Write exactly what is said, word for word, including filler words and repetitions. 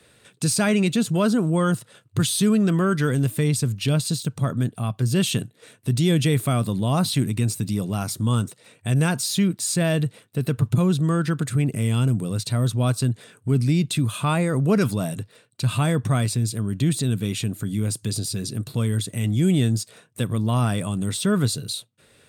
deciding it just wasn't worth pursuing the merger in the face of Justice Department opposition. The D O J filed a lawsuit against the deal last month, and that suit said that the proposed merger between Aon and Willis Towers Watson would lead to higher, would have led to higher prices and reduced innovation for U S businesses, employers, and unions that rely on their services.